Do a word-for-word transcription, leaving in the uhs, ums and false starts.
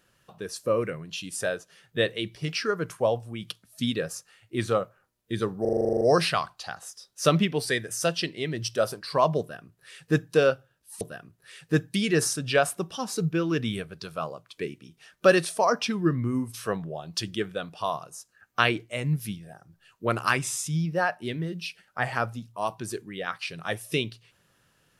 this photo, and she says that a picture of a twelve-week fetus is a is a Rorschach test. Some people say that such an image doesn't trouble them, that the them. The fetus suggests the possibility of a developed baby, but it's far too removed from one to give them pause. I envy them. When I see that image, I have the opposite reaction. I think